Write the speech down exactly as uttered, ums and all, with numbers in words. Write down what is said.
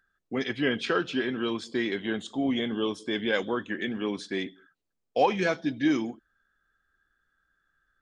When, if you're in church, you're in real estate. If you're in school, you're in real estate. If you're at work, you're in real estate. All you have to do